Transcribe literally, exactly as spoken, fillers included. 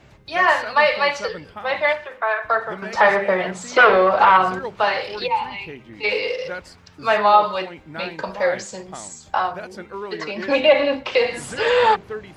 Yeah, my my my parents are far from retired parents too. Um, but yeah, they, my mom would make comparisons um, between me and kids.